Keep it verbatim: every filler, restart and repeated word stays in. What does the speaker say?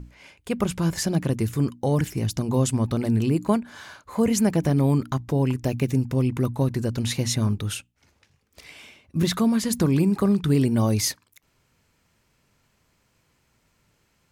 και προσπάθησαν να κρατηθούν όρθια στον κόσμο των ενηλίκων χωρίς να κατανοούν απόλυτα και την πολυπλοκότητα των σχέσεών τους. Βρισκόμαστε στο Λίνκολν του Illinois.